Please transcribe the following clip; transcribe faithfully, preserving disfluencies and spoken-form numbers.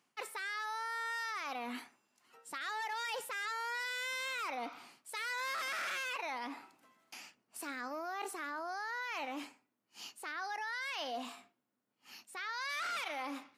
Sahur. Sahur, oi, sahur. Sahur. Sahur, sahur. Sahur, oi. Sahur.